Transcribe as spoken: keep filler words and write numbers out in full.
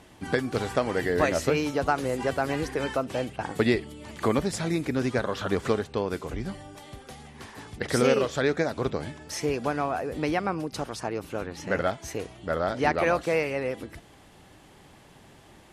Contentos estamos de que pues vengas. Pues sí, ¿eh? yo también, yo también estoy muy contenta. Oye, ¿conoces a alguien que no diga Rosario Flores todo de corrido? Es que sí. Lo de Rosario queda corto, ¿eh? Sí, bueno, me llaman mucho Rosario Flores, ¿eh? ¿Verdad? Sí. ¿Verdad? Ya creo que...